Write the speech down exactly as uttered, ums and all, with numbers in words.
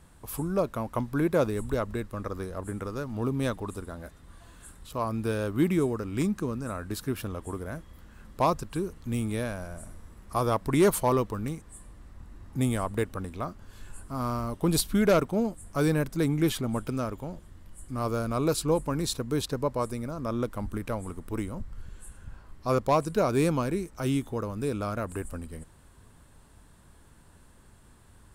ஃபுல்லாக கம் கம்ப்ளீட்டாக அதை எப்படி அப்டேட் பண்ணுறது அப்படின்றத முழுமையாக கொடுத்துருக்காங்க. ஸோ அந்த வீடியோவோட லிங்க் வந்து நான் டிஸ்கிரிப்ஷனில் கொடுக்குறேன். பார்த்துட்டு நீங்கள் அதை அப்படியே ஃபாலோ பண்ணி நீங்கள் அப்டேட் பண்ணிக்கலாம். கொஞ்சம் ஸ்பீடாக இருக்கும், அதே நேரத்தில் இங்கிலீஷில் மட்டும்தான் இருக்கும். நான் அதை நல்லா ஸ்லோ பண்ணி ஸ்டெப் பை ஸ்டெப்பாக பார்த்தீங்கன்னா நல்ல கம்ப்ளீட்டாக உங்களுக்கு புரியும். அதை பார்த்துட்டு அதே மாதிரி ஐஇ கோடை வந்து எல்லோரும் அப்டேட் பண்ணிக்கோங்க.